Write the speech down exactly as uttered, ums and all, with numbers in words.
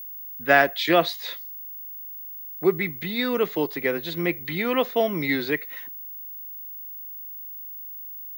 that just would be beautiful together. Just make beautiful music.